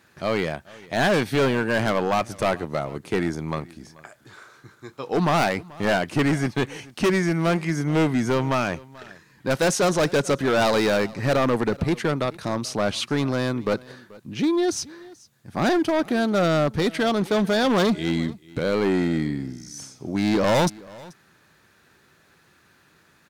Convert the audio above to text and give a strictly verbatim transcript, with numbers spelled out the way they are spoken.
Oh, yeah. And I have a feeling you're going to have a lot to talk about with kitties and monkeys. Oh, my. Yeah, kitties and kitties and monkeys in movies. Oh, my. Now, if that sounds like that's up your alley, uh, head on over to patreon.com slash screenland. But, genius, if I am talking uh, Patreon and Film Family, hey, bellies, we all...